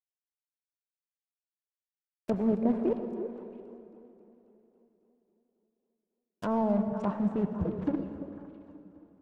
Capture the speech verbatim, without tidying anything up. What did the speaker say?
طب هو يكفي؟ اه صح نسيت